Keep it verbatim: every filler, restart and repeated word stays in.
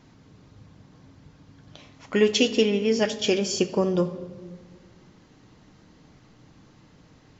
включи телевизор через секунду